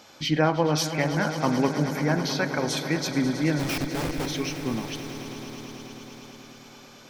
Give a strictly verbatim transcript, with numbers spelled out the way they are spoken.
Girava l'esquena amb la confiança que els fets vindrien en suport dels seus pronòstics.